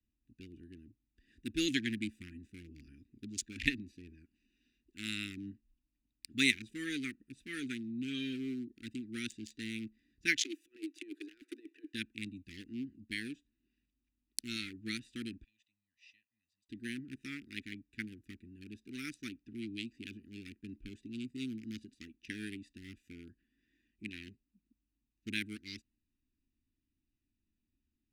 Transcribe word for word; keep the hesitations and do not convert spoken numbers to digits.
The Bills are gonna the Bills are gonna be fine for a while. I'll just go ahead and say that. Um, but yeah, as far as as far as I know, I think Russ is staying. It's actually funny too because after they picked up Andy Dalton, Bears, uh, Russ started posting more shit on his Instagram. I thought, like, I kind of fucking noticed the last like three weeks he hasn't really like been posting anything unless it's like charity stuff or, you know, whatever.